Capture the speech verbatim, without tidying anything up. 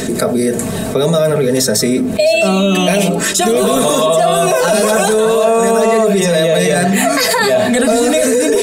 kabit. Pengembangan organisasi. Eh. Kan dulu. Aduh. Namanya bicara apa ya? Enggak ada di sini.